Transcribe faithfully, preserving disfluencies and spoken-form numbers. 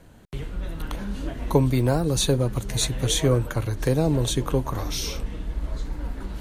Combinà la seva participació en carretera amb el ciclocròs.